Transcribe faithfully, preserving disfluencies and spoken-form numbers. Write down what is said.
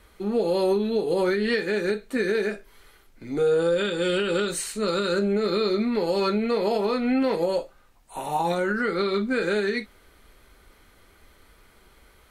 Vallahi mesenim onu arbek